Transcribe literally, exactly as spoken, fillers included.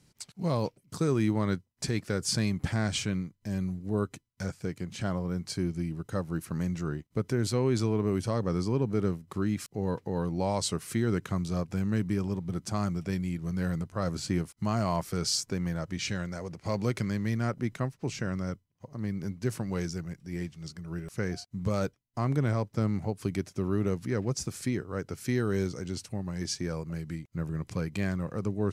Well, clearly you want to take that same passion and work ethic and channel it into the recovery from injury. But there's always a little bit we talk about. There's a little bit of grief or, or loss or fear that comes up. There may be a little bit of time that they need when they're in the privacy of my office. They may not be sharing that with the public, and they may not be comfortable sharing that. I mean, in different ways, they may, the agent is going to read a face. But I'm going to help them hopefully get to the root of, yeah, what's the fear, right? The fear is I just tore my A C L and maybe never going to play again. Or, or the worst